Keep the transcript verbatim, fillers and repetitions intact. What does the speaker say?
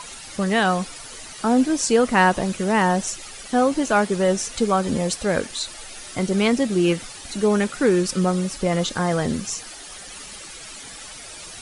For now, armed with steel cap and cuirass, held his arquebus to Laudonniere's throat, and demanded leave to go on a cruise among the Spanish islands.